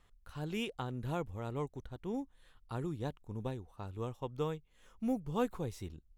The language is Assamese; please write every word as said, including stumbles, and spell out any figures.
খালী আন্ধাৰ ভঁৰালৰ কোঠাটো আৰু ইয়াত কোনোবাই উশাহ লোৱাৰ শব্দই মোক ভয় খুৱাইছিল।